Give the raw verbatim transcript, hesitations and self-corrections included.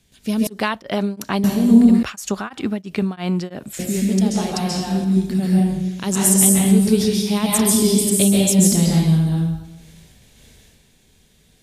Wir haben sogar ähm, eine Wohnung im Pastorat über die Gemeinde für Mitarbeiter mieten können. Also es ist ein wirklich herzliches, enges Miteinander.